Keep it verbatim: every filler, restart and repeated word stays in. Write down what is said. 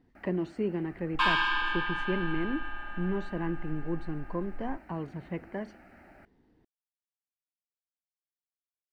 que no siguen acreditats suficientment no seran tinguts en compte els efectes